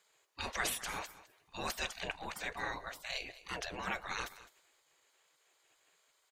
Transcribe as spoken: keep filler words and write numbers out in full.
Oberstdorf, authored an autobiography and a monograph.